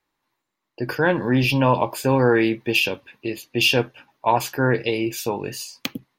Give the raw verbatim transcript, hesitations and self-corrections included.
The current regional auxiliary bishop is Bishop Oscar A. Solis.